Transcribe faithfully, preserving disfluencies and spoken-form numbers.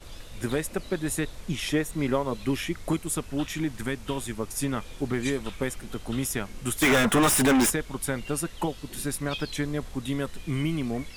двеста петдесет и шест милиона души, които са получили две дози ваксина, обяви Европейската комисия. Достигането на седемдесет процента, за колкото се смята, че е необходимият минимум